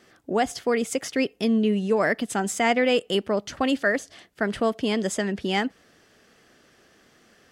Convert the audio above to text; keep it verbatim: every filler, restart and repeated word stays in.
West forty-sixth Street in New York. It's on Saturday, April twenty-first from twelve p.m. to seven p.m.